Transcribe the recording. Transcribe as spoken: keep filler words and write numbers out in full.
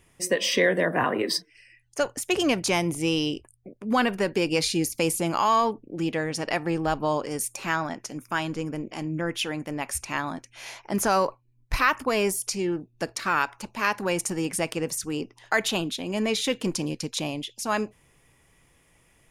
that share their values. So speaking of Gen Z, one of the big issues facing all leaders at every level is talent and finding the, and nurturing the next talent. And so pathways to the top, to pathways to the executive suite are changing, and they should continue to change. So I'm